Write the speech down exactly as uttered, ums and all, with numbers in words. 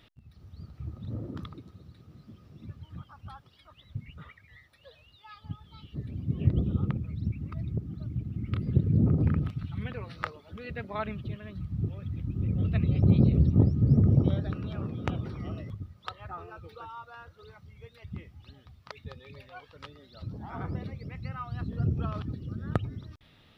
kita bukan macam ni, kita ni aje je. Dia dah ni yang ni. Orang tu dah dah sudah tiga ni aje. Kita ni ni, kita ni ni. Ah, saya ni kita kena orang sudah sudah.